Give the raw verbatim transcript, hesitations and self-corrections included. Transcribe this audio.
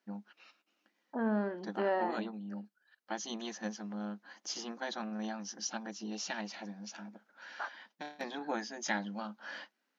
用，嗯，对吧？对，如何用一用，把自己捏成什么奇形怪状的样子，上个街吓一吓人啥的。那如果是假如啊，